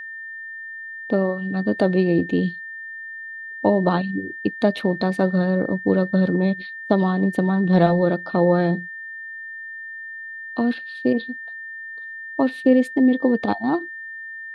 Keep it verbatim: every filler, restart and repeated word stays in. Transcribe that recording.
तो मैं तो तभी गई थी। ओ भाई, इतना छोटा सा घर और पूरा घर में सामान ही सामान भरा हुआ रखा हुआ है। और फिर और फिर इसने मेरे को बताया